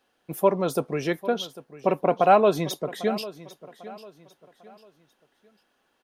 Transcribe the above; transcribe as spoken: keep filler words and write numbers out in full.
informes de projectes per preparar les inspeccions.